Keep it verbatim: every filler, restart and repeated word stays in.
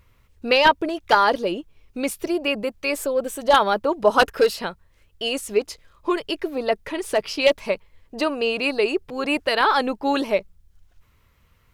ਮੈਂ ਆਪਣੀ ਕਾਰ ਲਈ ਮਿਸਤਰੀ ਦੇ ਦਿੱਤੇ ਸੋਧ ਸੁਝਾਵਾਂ ਤੋਂ ਬਹੁਤ ਖੁਸ਼ ਹਾਂ। ਇਸ ਵਿੱਚ ਹੁਣ ਇੱਕ ਵਿਲੱਖਣ ਸ਼ਖਸੀਅਤ ਹੈ ਜੋ ਮੇਰੇ ਲਈ ਪੂਰੀ ਤਰ੍ਹਾਂ ਅਨੁਕੂਲ ਹੈ।